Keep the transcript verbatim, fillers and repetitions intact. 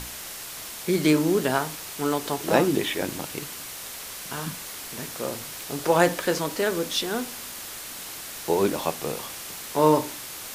Il est où, là? On l'entend pas? Là, il est chez Anne-Marie. Ah, d'accord. On pourra être présenté à votre chien? Oh, il aura peur. Oh.